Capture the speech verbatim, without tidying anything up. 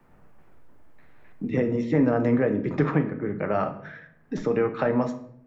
で、にせんななねんぐらいにビットコインが来るから、それを買います